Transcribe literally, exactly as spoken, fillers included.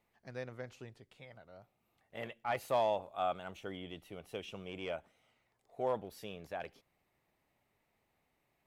and then eventually into Canada. And I saw, um, and I'm sure you did too, on social media, horrible scenes out of